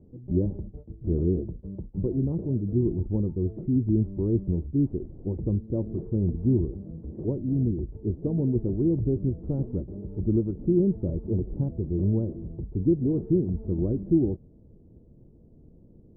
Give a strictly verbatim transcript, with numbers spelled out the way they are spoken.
Yes, there is. But you're not going to do it with one of those cheesy inspirational speakers or some self-proclaimed guru. What you need is someone with a real business track record to deliver key insights in a captivating way, to give your team the right tools